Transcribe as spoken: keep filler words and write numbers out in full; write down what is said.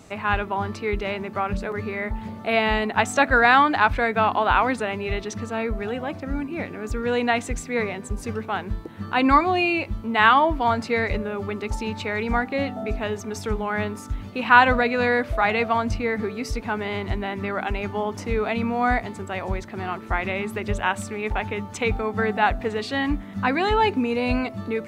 They had a volunteer day and they brought us over here, and I stuck around after I got all the hours that I needed just because I really liked everyone here, and it was a really nice experience and super fun. I normally now volunteer in the Winn-Dixie Charity Market because Mister Lawrence, he had a regular Friday volunteer who used to come in and then they were unable to anymore, and since I always come in on Fridays, they just asked me if I could take over that position. I really like meeting new